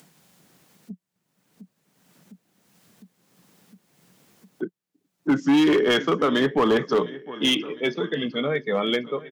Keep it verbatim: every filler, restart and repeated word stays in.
Sí, eso también es molesto. Y eso que mencionas de que van lento,